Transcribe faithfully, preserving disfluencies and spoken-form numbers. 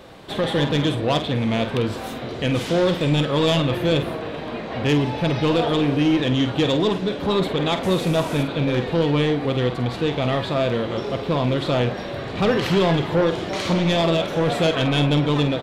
The frustrating thing just watching the match was in the fourth and then early on in the fifth, they would kind of build an early lead and you'd get a little bit close but not close enough and, and they pull away, whether it's a mistake on our side or a, a kill on their side. How did it feel on the court coming out of that fourth set and then them building that